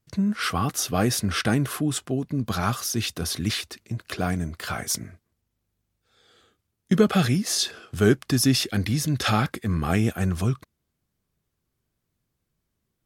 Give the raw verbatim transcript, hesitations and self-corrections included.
schwarz-weißen Steinfußboden brach sich das Licht in kleinen Kreisen. Über Paris wölbte sich an diesem Tag im Mai ein Wolken